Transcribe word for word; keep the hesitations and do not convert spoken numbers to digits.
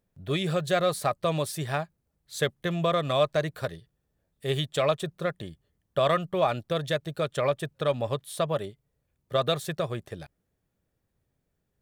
ଦୁଇହଜାର ସାତ ମସିହା ସେପ୍ଟେମ୍ବର ନଅ ତାରିଖରେ ଏହି ଚଳଚ୍ଚିତ୍ରଟି ଟରଣ୍ଟୋ ଆନ୍ତର୍ଜାତିକ ଚଳଚ୍ଚିତ୍ର ମହୋତ୍ସବରେ ପ୍ରଦର୍ଶିତ ହୋଇଥିଲା ।